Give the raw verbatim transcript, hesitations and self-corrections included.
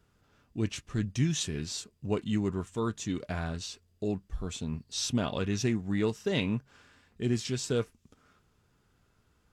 which produces what you would refer to as old person smell. It is a real thing. It is just a